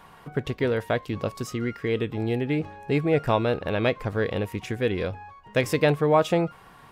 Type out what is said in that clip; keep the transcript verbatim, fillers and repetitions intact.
A particular effect you'd love to see recreated in Unity, leave me a comment and I might cover it in a future video. Thanks again for watching.